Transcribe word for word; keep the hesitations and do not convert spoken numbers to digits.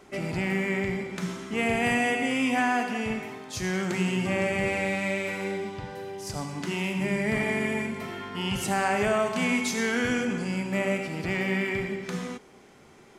그를 예비하기 주위에 섬기는 이 사역이 주님의 길을